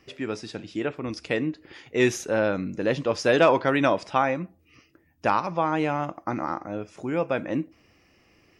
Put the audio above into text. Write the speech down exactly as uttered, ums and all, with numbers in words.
Spiel, was sicherlich jeder von uns kennt, ist ähm, The Legend of Zelda Ocarina of Time. Da war ja an, äh, früher beim End